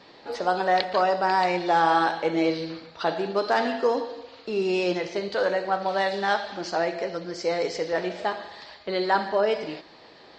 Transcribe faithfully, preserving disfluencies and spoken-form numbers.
Se van a leer poemas en, la, en el Jardín Botánico y en el Centro de Lenguas Modernas, como sabéis que es donde se, se realiza el Slam Poetry.